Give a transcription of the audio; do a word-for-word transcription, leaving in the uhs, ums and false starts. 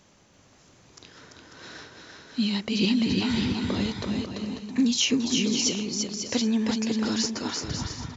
Я беременна, поэтому ничего нельзя принимать лекарства.